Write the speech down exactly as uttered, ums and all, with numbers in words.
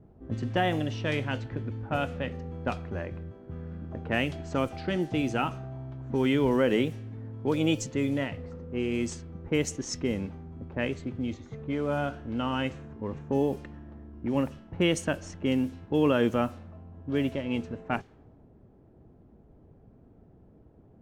And today I'm going to show you how to cook the perfect duck leg. Okay, so I've trimmed these up for you already. What you need to do next is pierce the skin. Okay, so you can use a skewer, a knife or a fork. You want to pierce that skin all over, really getting into the fat.